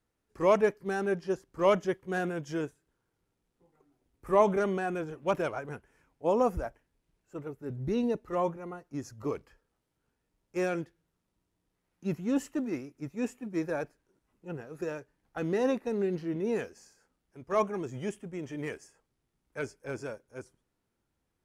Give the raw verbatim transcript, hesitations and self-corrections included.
product managers, project managers, program managers, whatever. I mean, all of that. Sort of that being a programmer is good. And it used to be, it used to be that, you know, the American engineers and programmers used to be engineers as, as, a, as